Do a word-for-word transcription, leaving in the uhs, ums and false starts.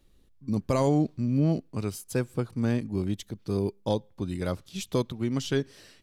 направо му разцепвахме главичката от подигравки, защото го имаше